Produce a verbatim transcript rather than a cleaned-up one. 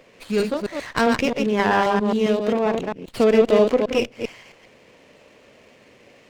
aunque tenía miedo probarlo, sobre todo porque